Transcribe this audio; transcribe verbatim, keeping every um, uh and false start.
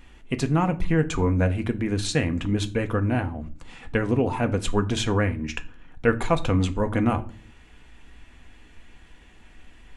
It did not appear to him that he could be the same to Miss Baker now. Their little habits were disarranged, their customs broken up.